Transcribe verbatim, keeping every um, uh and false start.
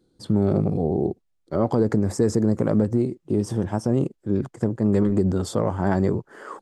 اسمه عقدك النفسية سجنك الأبدي ليوسف الحسني. الكتاب كان جميل جدا الصراحة يعني،